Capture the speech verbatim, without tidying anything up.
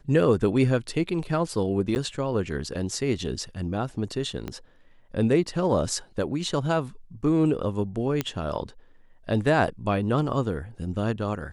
Know that we have taken counsel with the astrologers and sages and mathematicians, and they tell us that we shall have boon of a boy child, and that by none other than thy daughter.